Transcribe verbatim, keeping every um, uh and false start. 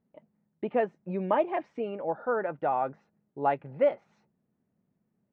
because you might have seen or heard of dogs like this.